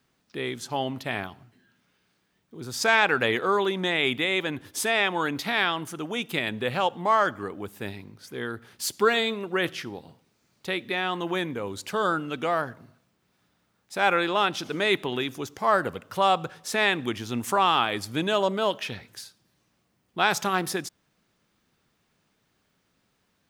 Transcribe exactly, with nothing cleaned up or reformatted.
Dave's hometown. It was a Saturday, early May. Dave and Sam were in town for the weekend to help Margaret with things, their spring ritual. Take down the windows, turn the garden. Saturday lunch at the Maple Leaf was part of it. Club sandwiches and fries, vanilla milkshakes. Last time said